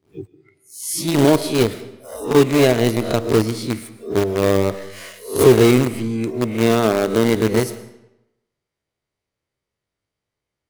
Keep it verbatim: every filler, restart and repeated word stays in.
Si mon tir produit un résultat positif pour euh, sauver une vie ou bien euh, donner de l'espoir,